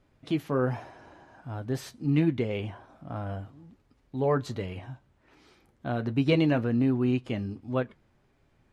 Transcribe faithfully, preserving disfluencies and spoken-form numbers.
Thank you for uh, this new day, uh, Lord's Day, uh, the beginning of a new week, and what